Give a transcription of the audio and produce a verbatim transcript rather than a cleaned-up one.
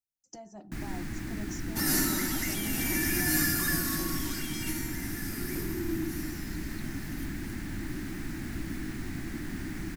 Desert bugs could experience